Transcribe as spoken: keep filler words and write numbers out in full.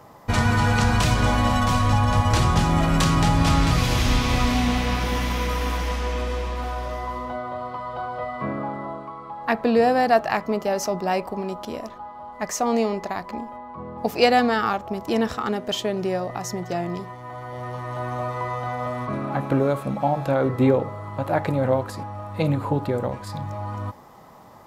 Ek beloof dat ek met jou sal bly kommunikeer. Ek sal nie onttrek nie, of eerder my hart met enige ander persoon deel as met jou nie. Ek beloof om aan te hou deel wat ek in jou raak sien en hoe God jou raak sien.